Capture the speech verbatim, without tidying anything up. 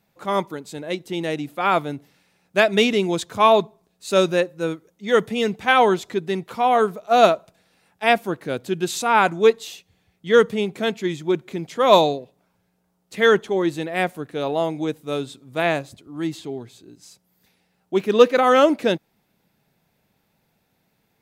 Conference in eighteen eighty-five, and that meeting was called so that the European powers could then carve up Africa to decide which European countries would control territories in Africa along with those vast resources. We could look at our own country.